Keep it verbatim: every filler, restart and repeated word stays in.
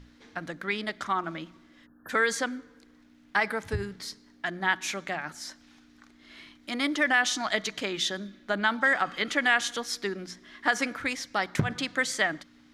and the green economy, tourism, agri-foods, and natural gas. In international education, the number of international students has increased by twenty percent